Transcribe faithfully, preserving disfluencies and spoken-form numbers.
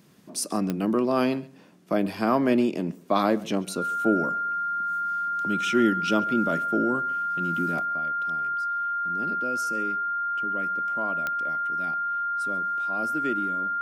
On the number line, find how many in five jumps of four. Make sure you're jumping by four, and you do that five times. And then it does say to write the product after that. So I'll pause the video.